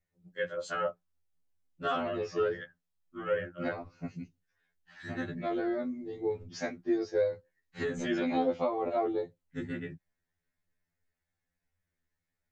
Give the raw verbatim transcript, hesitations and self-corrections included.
Que no, o sea, no, no, no, no lo haría. No lo haría, no lo haría. No, no le veo ningún sentido, o sea, no Sí, es no. nada favorable.